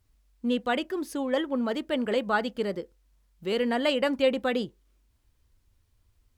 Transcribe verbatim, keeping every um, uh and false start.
நீ படிக்கும் சூழல் உன் மதிப்பெண்களை பாதிக்கிறது. வேறு நல்ல இடம் தேடி படி.